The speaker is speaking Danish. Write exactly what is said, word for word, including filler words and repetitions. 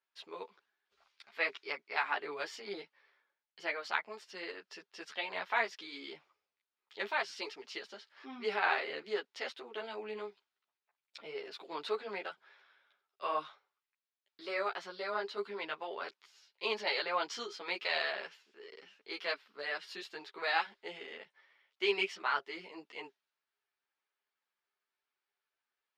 små. For jeg, jeg, jeg har det jo også i... Altså jeg kan jo sagtens til, til, til træne. Jeg er faktisk i... Jeg er faktisk så sent som i tirsdags. Mm. Vi har, øh, vi har testuge den her uge lige nu. Øh, skrue nogle to kilometer. Og laver, altså laver en to kilometer, hvor at... En ting, jeg laver en tid, som ikke er, øh, ikke er hvad jeg synes, den skulle være. Øh, det er egentlig ikke så meget det. En, en